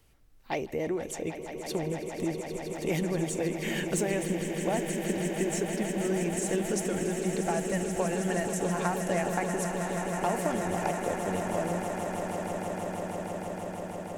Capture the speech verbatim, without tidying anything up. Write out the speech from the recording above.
Nej, det er du altså ikke, Tone. Det, det er du altså ikke. Og så er jeg sådan, what? Fordi det er så dybt nede i ens selvforståelse, fordi det bare er den rolle, man altid har haft, og jeg har faktisk affundet mig ret godt for den rolle.